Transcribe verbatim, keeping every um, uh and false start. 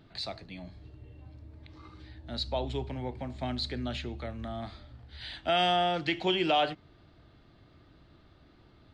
सकते हो। Spouse open open funds कितना शो करना, देखो जी लाजमी